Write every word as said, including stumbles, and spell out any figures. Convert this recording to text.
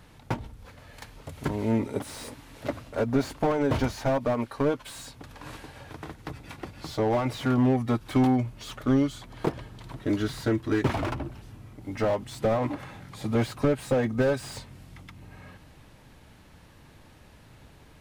And it's at this point it's just held on clips. So once you remove the two screws, you can just simply drop down. So there's clips like this.